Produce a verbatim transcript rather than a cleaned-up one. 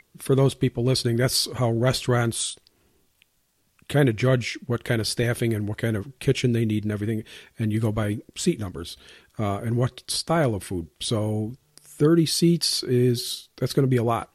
for those people listening, that's how restaurants kind of judge what kind of staffing and what kind of kitchen they need and everything. And you go by seat numbers uh, and what style of food. So thirty seats is, that's going to be a lot.